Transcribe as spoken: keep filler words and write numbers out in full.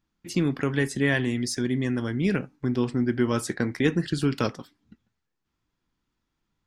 Хотим управлять реалиями современного мира, мы должны добиваться конкретных результатов.